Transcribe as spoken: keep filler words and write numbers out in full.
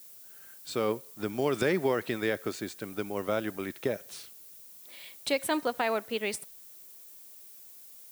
So the more they work in the ecosystem, the more valuable it gets. To exemplify what Peter is